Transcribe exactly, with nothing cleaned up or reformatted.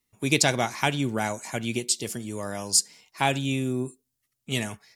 we could talk about how do you route, how do you get to different U R Ls? How do you, you know,